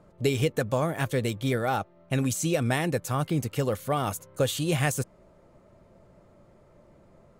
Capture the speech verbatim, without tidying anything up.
They hit the bar after they gear up, and we see Amanda talking to Killer Frost cause she has a